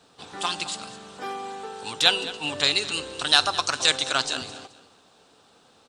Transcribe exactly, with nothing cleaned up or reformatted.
Cantik sekali. Kemudian pemuda ini ternyata pekerja di kerajaan itu.